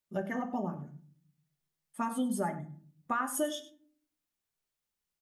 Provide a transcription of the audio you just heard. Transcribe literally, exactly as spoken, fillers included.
daquela palavra. Faz um desenho. Passas